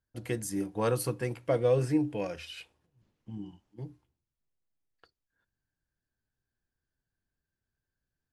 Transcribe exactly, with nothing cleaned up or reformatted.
Quer dizer, agora eu só tenho que pagar os impostos. Uhum.